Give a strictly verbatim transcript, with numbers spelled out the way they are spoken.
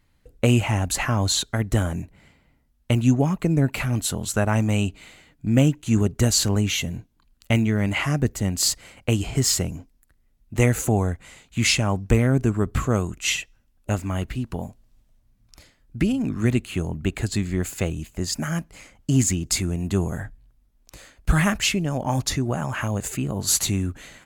Ahab's house are done, and you walk in their counsels, that I may make you a desolation, and your inhabitants a hissing. Therefore you shall bear the reproach of my people. Being ridiculed because of your faith is not easy to endure. Perhaps you know all too well how it feels to